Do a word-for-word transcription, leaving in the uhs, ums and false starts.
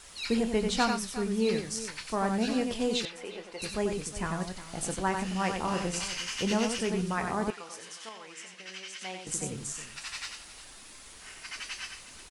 We have been chums for years, for on many occasions he has displayed his talent as a black and white artist in illustrating my articles and stories in various magazines.